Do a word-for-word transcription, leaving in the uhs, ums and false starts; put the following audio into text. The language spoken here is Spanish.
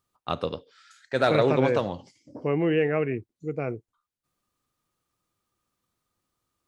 a todo. ¿Qué tal, Raúl? ¿Cómo estamos? Pues muy bien, Gabri. ¿Qué tal?